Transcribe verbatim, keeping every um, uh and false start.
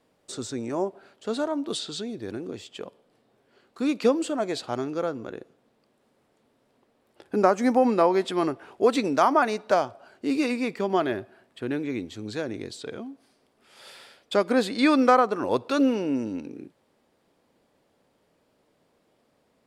스승이요, 저 사람도 스승이 되는 것이죠. 그게 겸손하게 사는 거란 말이에요. 나중에 보면 나오겠지만 오직 나만 있다. 이게 이게 교만의 전형적인 증세 아니겠어요? 자, 그래서 이웃 나라들은 어떤